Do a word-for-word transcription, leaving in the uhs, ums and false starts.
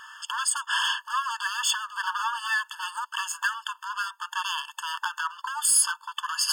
Tiesa, laidoje šiandien dalyvauja dviejų prezidentų buvę patarėjai. Tai Adamkaus kultūros